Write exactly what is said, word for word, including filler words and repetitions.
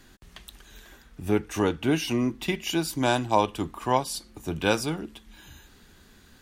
The tradition teaches men how to cross the desert